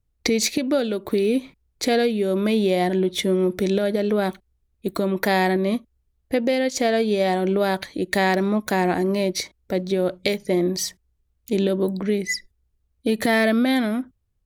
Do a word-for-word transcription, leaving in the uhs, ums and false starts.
Tic ki bolo kwir calo yo me yero lucungu pi loc alwak i kom kara-ni pe bedo calo yero lwak i kare mukato angec pa jo Athens i lobo Greece. I kare meno